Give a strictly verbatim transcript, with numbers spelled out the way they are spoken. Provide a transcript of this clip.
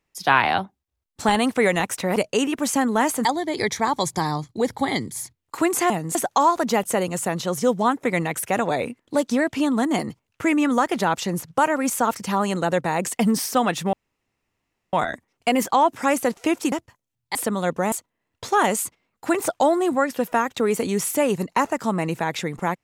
style. Planning for your next trip? Get eighty percent less and elevate your travel style with Quince. Quince has all the jet-setting essentials you'll want for your next getaway, like European linen, premium luggage options, buttery soft Italian leather bags, and so much more. And is all priced at fifty similar brands. Plus, Quince only works with factories that use safe and ethical manufacturing practices.